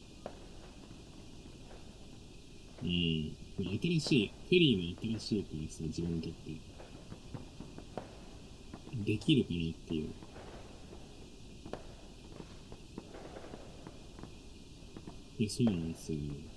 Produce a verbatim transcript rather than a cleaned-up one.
うん。新しい、フェリーの新しいからさ、自分にとって。できるかなっていう。いや、そうなんですよね。